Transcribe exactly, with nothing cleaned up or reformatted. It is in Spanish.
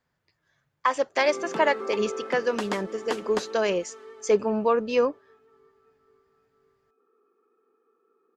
Aceptar estas características dominantes del gusto es, según Bourdieu,